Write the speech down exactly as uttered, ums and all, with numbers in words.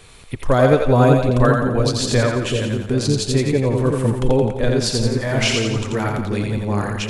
A private line department was established and the business taken over from Pope, Edison, and Ashley was rapidly enlarged.